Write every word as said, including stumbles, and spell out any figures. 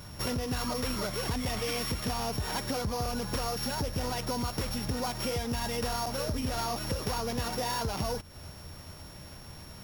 And then I'm a Libra, I never answer calls, I curve her on the blow. She's clicking like on my pictures, do I care? Not at all. We all wildin' out the alley, ho.